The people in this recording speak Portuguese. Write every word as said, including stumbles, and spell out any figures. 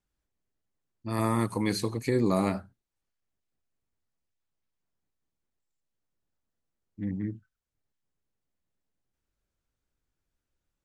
Ah, começou com aquele lá. Uhum.